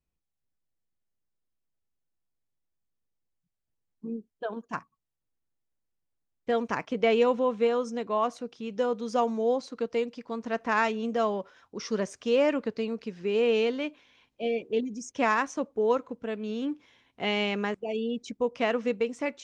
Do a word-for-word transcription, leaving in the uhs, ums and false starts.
Então tá. Então tá, que daí eu vou ver os negócios aqui do- dos almoços que eu tenho que contratar ainda o, o churrasqueiro, que eu tenho que ver ele. É, ele disse que assa o porco pra mim, é, mas aí, tipo, eu quero ver bem certinho